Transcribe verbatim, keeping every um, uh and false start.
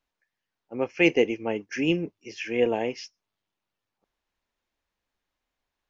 I'm afraid that if my dream is realized,